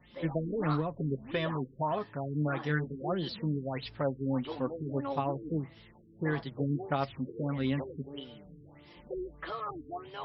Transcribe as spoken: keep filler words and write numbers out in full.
Everybody, and welcome to Family Talk. I'm uh, Gary Waters, Senior Vice President for Public Policy here at the James Dobson Family Institute.